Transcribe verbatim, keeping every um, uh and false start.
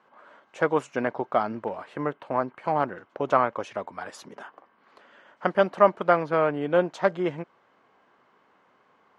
최고 수준의 국가 안보와 힘을 통한 평화를 보장할 것이라고 말했습니다. 한편 트럼프 당선인은 차기 행...